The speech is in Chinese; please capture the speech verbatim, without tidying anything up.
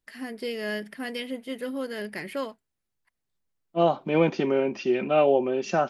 看这个看完电视剧之后的感受。啊，没问题，没问题。那我们下